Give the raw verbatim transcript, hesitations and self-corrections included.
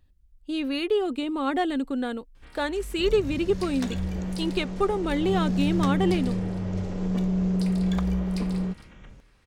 ఈ video game ఆడాలనుకున్నాను కానీ CD విరిగిపోయింది. ఇంకెప్పుడూ మళ్ళీ ఆ గేమ్ ఆడలేను.